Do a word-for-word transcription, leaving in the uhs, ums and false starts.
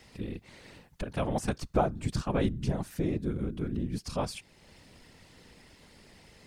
Tu as vraiment cette patte du travail bien fait de, de l'illustration.